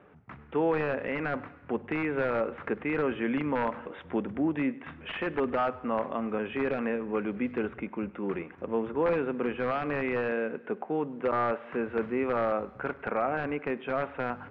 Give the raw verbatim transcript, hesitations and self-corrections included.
To je ena poteza, s katero želimo spodbuditi še dodatno angažiranje v ljubiteljski kulturi. V vzgoji in izobraževanju je tako, da se zadeva kar traja nekaj časa.